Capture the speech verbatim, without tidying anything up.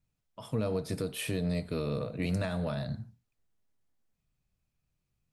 后来我记得去那个云南玩。